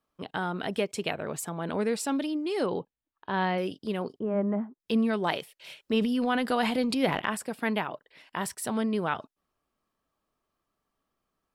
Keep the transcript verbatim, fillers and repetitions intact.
um, a get together with someone, or there's somebody new, uh, you know, in, in your life. Maybe you want to go ahead and do that. Ask a friend out, ask someone new out.